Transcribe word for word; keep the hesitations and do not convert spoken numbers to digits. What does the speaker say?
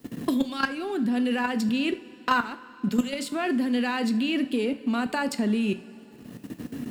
हुमायूं धनराजगीर आ धुरेश्वर धनराजगीर के माता छलीह।